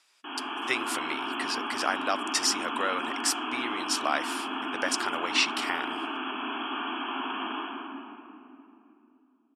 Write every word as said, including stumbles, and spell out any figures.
thing for me, because because I love to see her grow and experience life in the best kind of way she can.